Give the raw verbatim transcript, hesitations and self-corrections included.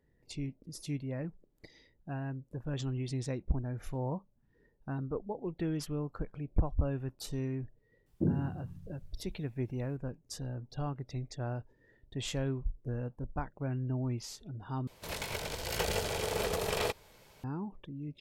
Studio. Um, the version I'm using is eight point oh four. Um, but what we'll do is we'll quickly pop over to uh, a, a particular video that uh, I'm targeting to to show the the background noise and hum. Now to YouTube.